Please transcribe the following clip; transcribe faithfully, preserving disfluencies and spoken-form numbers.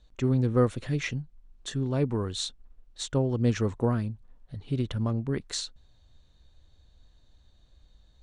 During the verification, two labourers stole a measure of grain and hid it among bricks.